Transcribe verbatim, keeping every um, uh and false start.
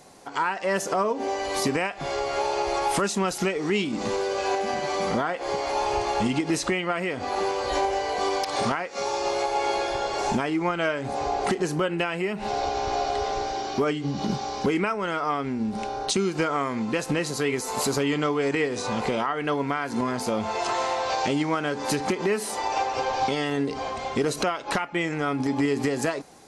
I S O, see that? First you want to select read, right? And you get this screen right here, right? Now you want to click this button down here. Well, you, well, you might want to um, choose the um, destination so you can, so, so you know where it is. Okay, I already know where mine's going, so. And you want to just click this, and it'll start copying um, the, the, the exact